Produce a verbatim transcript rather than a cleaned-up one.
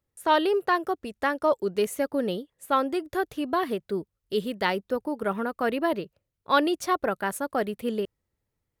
ସଲିମ୍ ତାଙ୍କ ପିତାଙ୍କ ଉଦ୍ଦେଶ୍ୟକୁ ନେଇ ସନ୍ଦିଗ୍ଧ ଥିବା ହେତୁ ଏହି ଦାୟିତ୍ୱକୁ ଗ୍ରହଣ କରିବାରେ ଅନିଚ୍ଛା ପ୍ରକାଶ କରିଥିଲେ ।